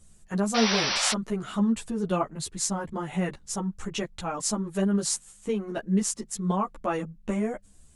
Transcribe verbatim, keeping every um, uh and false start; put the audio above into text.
And as I went, something hummed through the darkness beside my head, some projectile, some venomous thing that missed its mark by a bare